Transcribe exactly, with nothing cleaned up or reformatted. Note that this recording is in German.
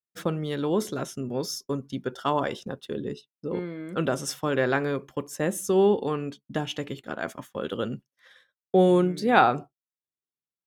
von mir loslassen muss und die betrauere ich natürlich so. Mhm. Und das ist voll der lange Prozess so und da stecke ich grad einfach voll drin. Und Mhm. ja